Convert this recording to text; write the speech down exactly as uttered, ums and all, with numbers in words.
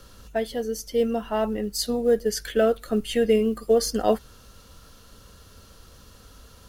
Speichersysteme haben im Zuge des Cloud Computing großen Auf